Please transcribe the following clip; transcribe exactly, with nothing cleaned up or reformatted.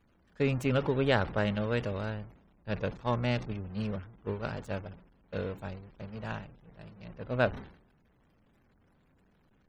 คือจริงๆแล้วกูก็อยากไปนะเว้ยแต่ว่าแต่แต่พ่อแม่กูอยู่นี่ว่ะกูก็อาจจะแบบเออไปไปไม่ได้อะไรเงี้ยแต่ก็แบบ